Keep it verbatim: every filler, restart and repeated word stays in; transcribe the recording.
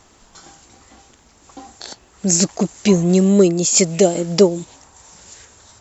закупил не мы не седая дом